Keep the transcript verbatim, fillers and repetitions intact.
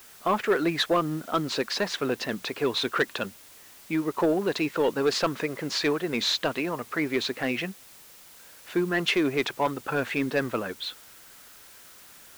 After at least one unsuccessful attempt to kill Sir Crichton, you recall that he thought there was something concealed in his study on a previous occasion? Fu Manchu hit upon the perfumed envelopes.